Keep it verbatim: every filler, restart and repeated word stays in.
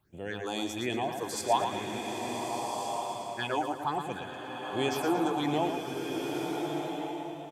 very lazy, and also sloppy and overconfident. We assume that we know